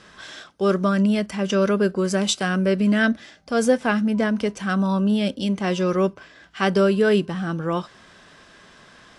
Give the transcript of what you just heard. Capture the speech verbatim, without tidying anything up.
قربانی تجارب گذشتم ببینم، تازه فهمیدم که تمامی این تجارب هدایایی به همراه